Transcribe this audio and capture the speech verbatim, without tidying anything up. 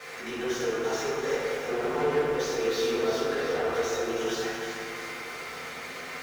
dituzten pazientek pneumonia beste lesio batzuk ere aurkezten dituzte.